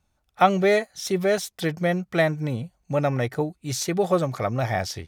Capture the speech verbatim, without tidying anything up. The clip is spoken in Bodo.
आं बे सिवेज ट्रिटमेन्ट प्लेन्टनि मोनामनायखौ इसेबो हजम खालामनो हायासै!